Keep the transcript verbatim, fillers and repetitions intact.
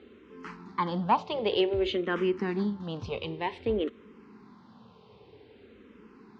And investing in the AverVision W thirty means you're investing in